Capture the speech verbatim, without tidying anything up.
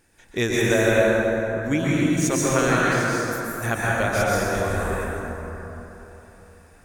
is that we sometimes have the best idea.